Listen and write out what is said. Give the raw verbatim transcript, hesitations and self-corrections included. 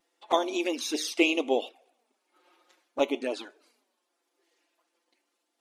aren't even sustainable like a desert.